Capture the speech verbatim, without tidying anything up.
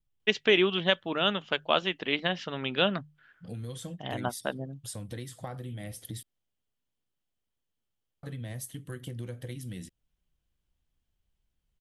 três períodos, né, por ano, foi quase três, né, se eu não me engano. O meu são É, na três. federal. São três quadrimestres. Quadrimestre porque dura três meses.